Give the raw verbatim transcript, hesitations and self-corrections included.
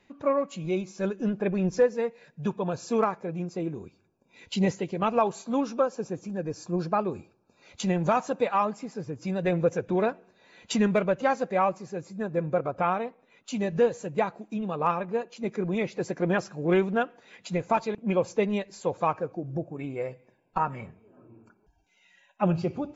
prorociei să-l întrebuințeze după măsura credinței lui. Cine este chemat la o slujbă să se țină de slujba lui. Cine învață pe alții să se țină de învățătură, cine îmbărbătează pe alții să se țină de îmbărbătare, cine dă să dea cu inimă largă, cine cârmuiește să cârmuiască cu râvnă, cine face milostenie să o facă cu bucurie. Amin. Am început